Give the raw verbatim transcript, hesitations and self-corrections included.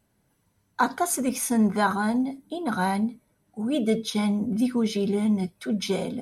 Aṭas deg-sen daɣen i nɣan wid ǧǧan d igujilen n tuǧǧal.